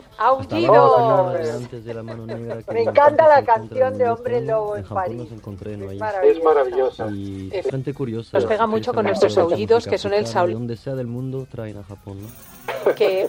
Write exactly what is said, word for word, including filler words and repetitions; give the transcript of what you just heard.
¡Aullido! De la mano negra que me encanta la canción de Hombre Lobo en, en París. Es maravillosa. Es maravillosa. Y es bastante curiosa. Nos pega mucho con nuestros aullidos, que son el Saúl. De donde sea del mundo traen a Japón, ¿no? Que